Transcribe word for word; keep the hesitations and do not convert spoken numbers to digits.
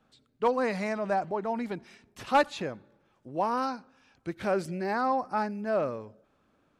Don't lay a hand on that boy. Don't even touch him. Why? Because now I know